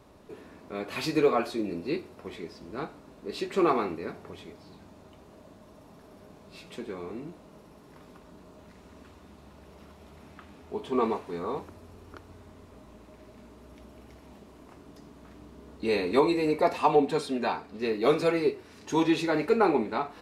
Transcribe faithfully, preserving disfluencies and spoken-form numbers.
어, 다시 들어갈 수 있는지 보시겠습니다. 네, 십 초 남았는데요. 보시겠어요. 십 초 전. 오 초 남았고요. 예, 영이 되니까 다 멈췄습니다. 이제 연설이 주어질 시간이 끝난 겁니다.